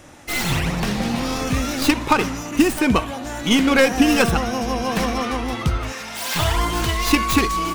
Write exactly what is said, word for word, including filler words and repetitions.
십팔 일 디셈버 이 노래 들려서. 십칠 일